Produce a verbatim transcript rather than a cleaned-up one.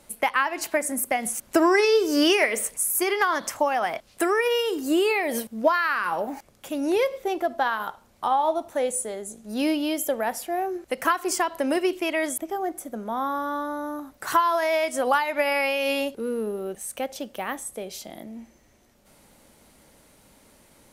The average person spends three years sitting on a toilet. Three years, wow. Can you think about all the places you use the restroom? The coffee shop, the movie theaters, I think I went to the mall, college, the library, ooh, the sketchy gas station.